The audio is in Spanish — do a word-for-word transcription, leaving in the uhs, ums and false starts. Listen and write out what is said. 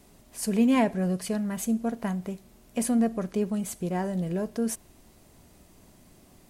Su línea de producción más importante es un deportivo inspirado en el Lotus